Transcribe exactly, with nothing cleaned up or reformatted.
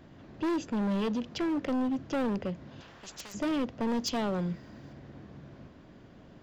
Песня моя, девчонка, не веденка, исчезает по началам.